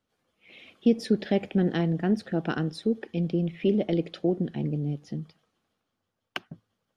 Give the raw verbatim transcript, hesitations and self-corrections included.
Hierzu trägt man einen Ganzkörperanzug, in den viele Elektroden eingenäht sind.